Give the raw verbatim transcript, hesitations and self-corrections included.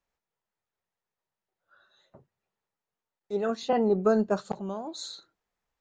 Il enchaîne les bonnes performances.